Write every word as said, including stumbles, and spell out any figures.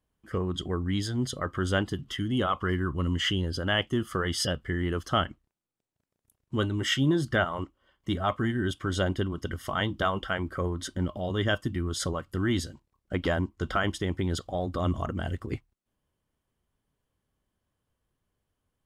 codes or reasons are presented to the operator when a machine is inactive for a set period of time. When the machine is down, the operator is presented with the defined downtime codes, and all they have to do is select the reason. Again, the timestamping is all done automatically.